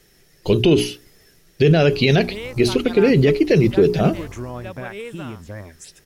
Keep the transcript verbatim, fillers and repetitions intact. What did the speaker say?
Kontuz, dena dakienak gezurrak ere jakiten ditu eta.